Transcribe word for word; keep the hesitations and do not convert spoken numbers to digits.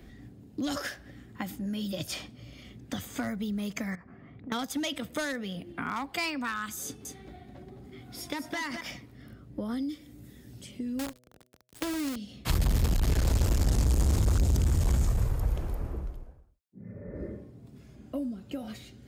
Look, I've made it. The Furby maker. Now let's make a Furby. Okay, boss. Step back. One, two, three. Oh my gosh.